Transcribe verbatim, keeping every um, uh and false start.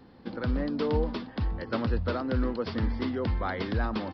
Tremendo. Estamos esperando el nuevo sencillo Bailamos.